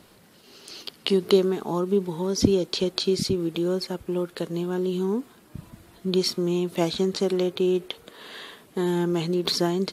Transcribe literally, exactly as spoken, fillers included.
क्योंकि मैं और भी बहुत सी अच्छी अच्छी सी वीडियोस अपलोड करने वाली हूँ, जिसमें फैशन से रिलेटेड, मेहंदी डिज़ाइन